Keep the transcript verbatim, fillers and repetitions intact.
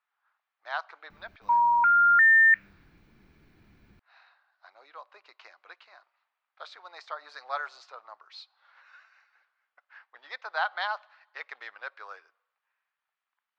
Math can be manipulated. I know you don't think it can, but it can. Especially when they start using letters instead of numbers. When you get to that math, it can be manipulated.